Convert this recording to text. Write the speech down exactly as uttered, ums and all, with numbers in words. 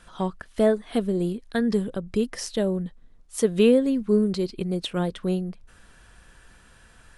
Hawk fell heavily under a big stone, severely wounded in its right wing.